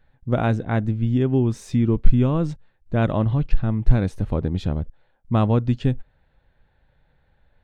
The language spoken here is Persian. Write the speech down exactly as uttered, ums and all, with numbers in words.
و از ادویه و سیر و پیاز در آنها کمتر استفاده می شود. موادی که